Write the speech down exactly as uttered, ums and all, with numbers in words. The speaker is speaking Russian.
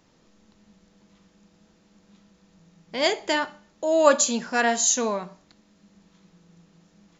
это очень хорошо